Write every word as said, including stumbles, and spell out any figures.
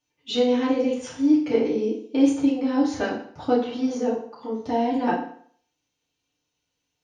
General Electric et Westinghouse produisent quant à elles.